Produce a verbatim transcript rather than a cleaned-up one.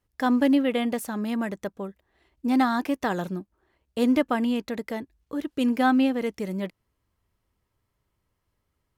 Company വിടേണ്ട സമയമടുത്തപ്പോൾ ഞാൻ ആകെ തളർന്നു. എൻറെ പണി ഏറ്റെടുക്കാൻ ഒരു പിൻഗാമിയെ വരെ തിരഞ്ഞെടുക്കേണ്ടി വന്നു.